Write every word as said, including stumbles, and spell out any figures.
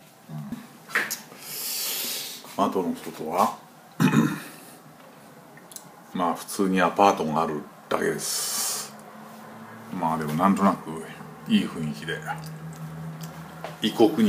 あとのことはまあ普通にアパートがあるだけです。まあでもなんとなくいい雰囲気で異国に